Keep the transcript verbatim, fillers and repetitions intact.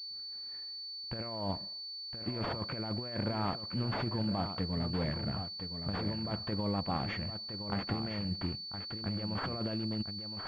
Però io so che la guerra non si combatte con la guerra, ma si combatte con la pace, altrimenti andiamo solo ad alimentare